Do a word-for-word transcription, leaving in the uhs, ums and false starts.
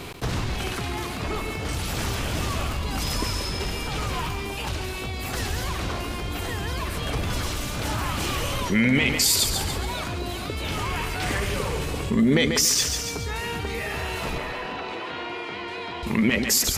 Mixed. Mixed. Mixed.